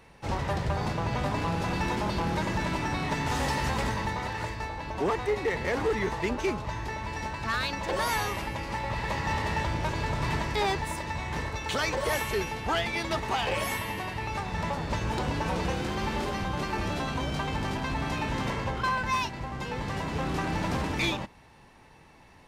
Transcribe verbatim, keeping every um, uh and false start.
What in the hell were you thinking? Time to move! It's... Claytex is bringing the pain! Move it! Eat!